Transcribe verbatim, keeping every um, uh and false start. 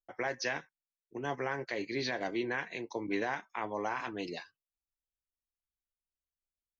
platja, una blanca i grisa gavina em convidà a volar amb ella.